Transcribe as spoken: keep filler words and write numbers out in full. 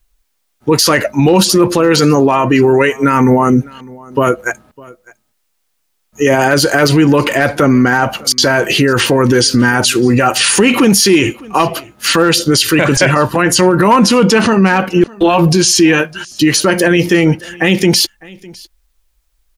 Looks like most of the players in the lobby were waiting on one, but yeah, as as we look at the map set here for this match, we got Frequency up first, this Frequency hardpoint. So we're going to a different map. You love to see it. Do you expect anything anything anything